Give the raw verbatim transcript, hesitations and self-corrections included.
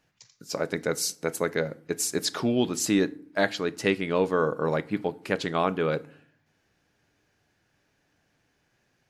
So I think that's that's like a it's it's cool to see it actually taking over or like people catching on to it.